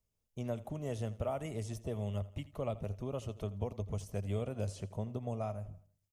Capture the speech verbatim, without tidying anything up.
In alcuni esemplari esisteva una piccola apertura sotto il bordo posteriore del secondo molare.